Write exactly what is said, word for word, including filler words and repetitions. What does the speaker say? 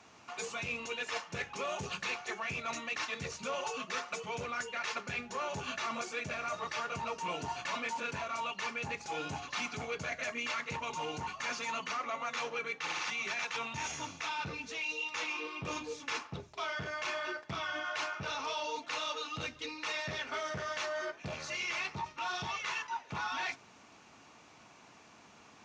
The same when it's up that close. Make it rain, I'm making it snow. With the pole, I got the bang bro. I'ma say that I prefer them no clothes. I'm into that, I love women exposed. She threw it back at me, I gave her more. Cash ain't a problem, I know where it goes. She had them apple bottom jean boots with the fur, fur. The whole club was looking at her. She hit the floor.